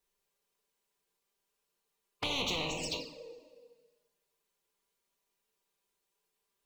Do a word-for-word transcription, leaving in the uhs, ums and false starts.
Ageist.